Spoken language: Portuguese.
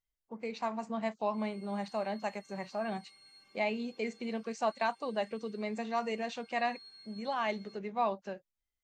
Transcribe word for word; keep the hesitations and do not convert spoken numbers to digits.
porque eles estavam fazendo uma reforma em- num restaurante, lá que é fazer um restaurante. E aí eles pediram pro pessoal tirar tudo, aí tirou tudo menos a geladeira, ele achou que era de lá, ele botou de volta.